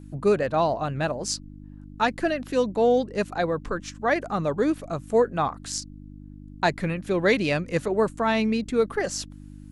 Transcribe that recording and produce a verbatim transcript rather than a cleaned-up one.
good at all on metals. I couldn't feel gold if I were perched right on the roof of Fort Knox. I couldn't feel radium if it were frying me to a crisp.